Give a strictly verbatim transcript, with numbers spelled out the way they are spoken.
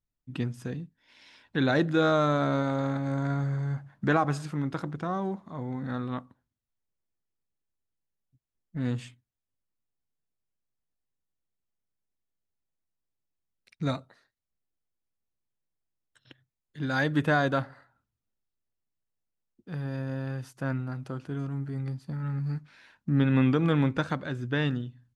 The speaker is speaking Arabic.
الجنسية. اللعيب ده بيلعب أساسي في المنتخب بتاعه أو يعني لأ؟ ماشي. لأ. اللعيب بتاعي ده أه استنى، انت قلت لي اوروبي جنسية من من ضمن المنتخب اسباني.